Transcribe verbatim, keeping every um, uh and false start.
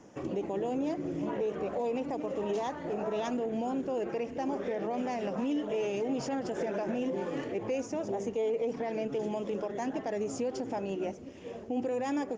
de Colonia, este, o en esta oportunidad entregando un monto de préstamos que ronda en los mil, eh, un millón ochocientos mil pesos, así que es realmente un monto importante para dieciocho familias. Un programa que